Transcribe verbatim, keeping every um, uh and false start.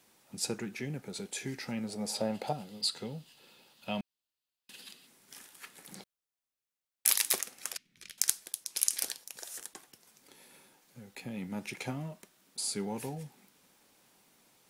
and Cedric Juniper. So two trainers in the same pack. That's cool. Um, okay, Magikarp, Sewaddle,